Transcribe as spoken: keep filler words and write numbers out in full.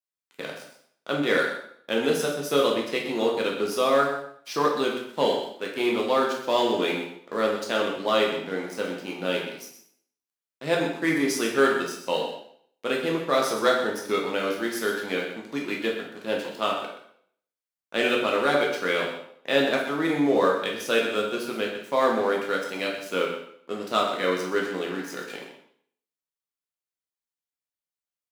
Yes, I'm Derek, and in this episode I'll be taking a look at a bizarre, short-lived cult that gained a large following around the town of Leiden during the seventeen nineties. I hadn't previously heard of this cult, but I came across a reference to it when I was researching a completely different potential topic. I ended up on a rabbit trail, and after reading more, I decided that this would make a far more interesting episode than the topic I was originally researching.